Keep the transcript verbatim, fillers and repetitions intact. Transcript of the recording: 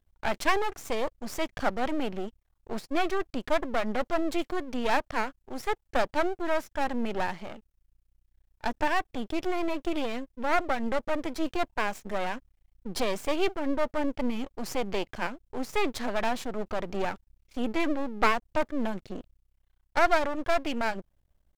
अचानक से उसे खबर मिली उसने जो टिकट बंडोपन जी को दिया था उसे प्रथम पुरस्कार मिला है। अतः टिकट लेने के लिए वह बंडोपंत जी के पास गया। जैसे ही बंडोपंत ने उसे देखा उससे झगड़ा शुरू कर दिया, सीधे मुंह बात तक न की। अब अरुण का दिमाग